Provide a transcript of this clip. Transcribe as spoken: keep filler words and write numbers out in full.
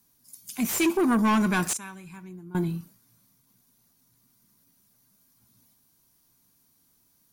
I think we were wrong about Sally having the money.